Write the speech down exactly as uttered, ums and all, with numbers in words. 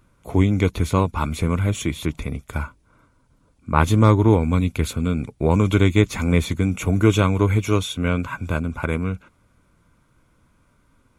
고인 곁에서 밤샘을 할 수 있을 테니까. 마지막으로 어머니께서는 원우들에게 장례식은 종교장으로 해주었으면 한다는 바람을